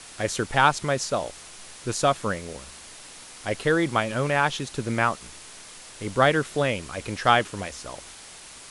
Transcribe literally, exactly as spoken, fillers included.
I surpassed myself, the suffering one. I carried mine own ashes to the mountain. A brighter flame I contrived for myself.